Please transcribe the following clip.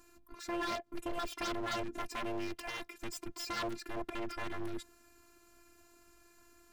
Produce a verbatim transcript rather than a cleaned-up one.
So yeah, we can get started right if that's any attack. That's the sound that's gonna penetrate on those.